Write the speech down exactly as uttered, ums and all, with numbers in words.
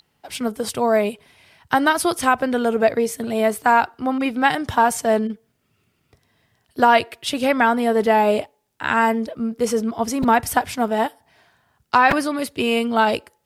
perception of the story. And that's what's happened a little bit recently, is that when we've met in person, like, she came around the other day, and this is obviously my perception of it, I was almost being like